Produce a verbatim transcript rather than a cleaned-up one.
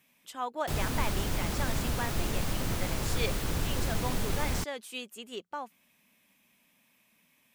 超过两百名染上新冠肺炎病毒的人士，并成功阻断社区集体爆发。